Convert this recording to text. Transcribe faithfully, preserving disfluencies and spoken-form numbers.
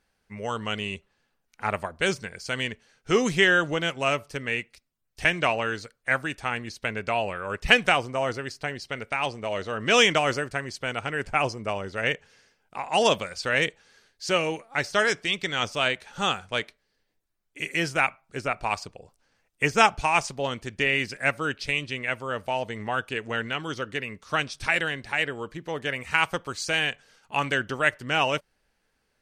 more money out of our business. I mean, who here wouldn't love to make ten dollars every time you spend a dollar, or ten thousand dollars every time you spend one thousand dollars, or a million dollars every time you spend one hundred thousand dollars, right? All of us, right? So I started thinking, I was like, huh, like, is that is that possible? Is that possible in today's ever-changing, ever-evolving market where numbers are getting crunched tighter and tighter, where people are getting half a percent on their direct mail? If